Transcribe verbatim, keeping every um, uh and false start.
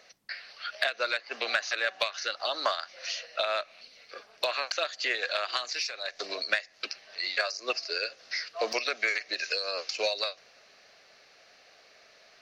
ədalətli bu məsələyə baxsın. Amma ə, baxarsaq ki, ə, hansı şəraitdə bu məktub yazılıbdır, burada böyük bir ə, suallar